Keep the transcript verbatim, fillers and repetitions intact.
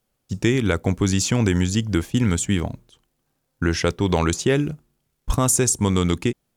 Citer la composition des musiques de films suivantes: Le Château dans le ciel, Princesse Mononoke,